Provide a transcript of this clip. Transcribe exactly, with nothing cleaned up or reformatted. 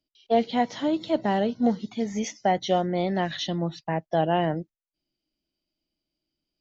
شرکت‌هایی که برای محیط زیست و جامعه نقش مثبت دارند